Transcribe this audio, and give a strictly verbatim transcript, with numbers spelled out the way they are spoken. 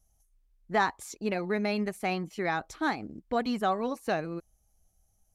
that, you know, remain the same throughout time. Bodies are also